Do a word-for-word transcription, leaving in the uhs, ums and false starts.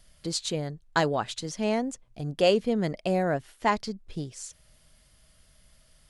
his chin. I washed his hands and gave him an air of fatted peace.